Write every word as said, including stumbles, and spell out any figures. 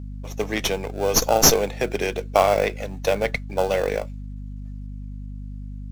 of the region was also inhibited by endemic malaria.